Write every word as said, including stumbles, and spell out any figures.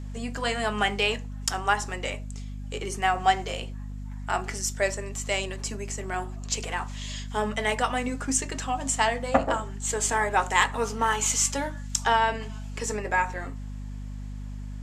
the ukulele on Monday, um, last Monday. It is now Monday, um, because it's President's Day, you know, two weeks in a row. Check it out. Um, and I got my new acoustic guitar on Saturday, um, so sorry about that. It was my sister, um, because I'm in the bathroom.